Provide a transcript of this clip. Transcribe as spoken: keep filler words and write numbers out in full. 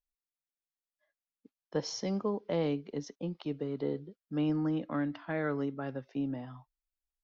The single egg is incubated mainly or entirely by the female.